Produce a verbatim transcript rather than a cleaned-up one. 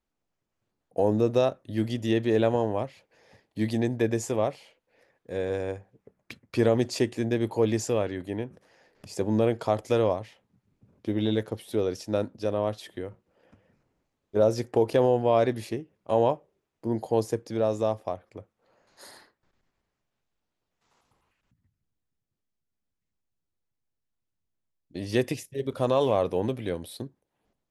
Onda da Yugi diye bir eleman var. Yugi'nin dedesi var. Ee, pi- piramit şeklinde bir kolyesi var Yugi'nin. İşte bunların kartları var. Birbirleriyle kapışıyorlar. İçinden canavar çıkıyor. Birazcık Pokemon-vari bir şey ama bunun konsepti biraz daha farklı. Jetix diye bir kanal vardı. Onu biliyor musun?